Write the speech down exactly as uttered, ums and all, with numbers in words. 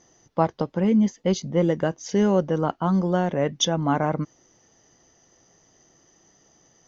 Partoprenis eĉ delegacio de la angla reĝa mararmeo.